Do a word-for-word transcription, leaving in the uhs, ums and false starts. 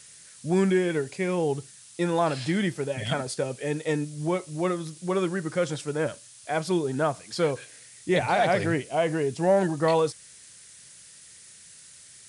wounded or killed in the line of duty for that yeah. kind of stuff. And and what what was what are the repercussions for them? Absolutely nothing. So yeah, exactly. I, I agree. I agree. It's wrong regardless.